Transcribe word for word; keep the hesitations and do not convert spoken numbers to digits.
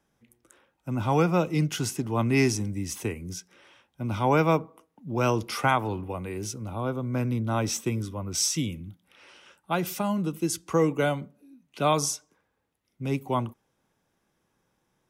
And however interested one is in these things, and however well-traveled one is, and however many nice things one has seen, I found that this program does make one